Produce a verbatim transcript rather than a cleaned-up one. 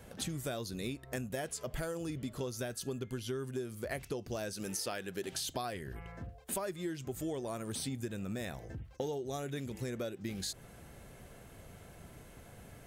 two thousand eight, and that's apparently because that's when the preservative ectoplasm inside of it expired. Five years before Lana received it in the mail. Although Lana didn't complain about it being